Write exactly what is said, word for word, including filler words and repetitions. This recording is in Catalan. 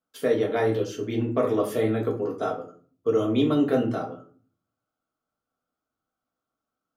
Es feia gaire sovint per la feina que portava, però a mi m'encantava.